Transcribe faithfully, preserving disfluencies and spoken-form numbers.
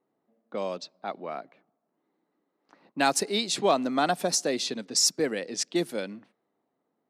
God at work. Now to each one the manifestation of the Spirit is given